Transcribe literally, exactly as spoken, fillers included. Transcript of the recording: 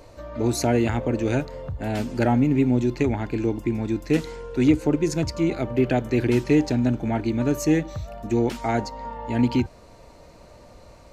बहुत सारे यहाँ पर जो है ग्रामीण भी मौजूद थे, वहाँ के लोग भी मौजूद थे। तो ये फोरबिसगंज की अपडेट आप देख रहे थे चंदन कुमार की मदद से, जो आज यानी कि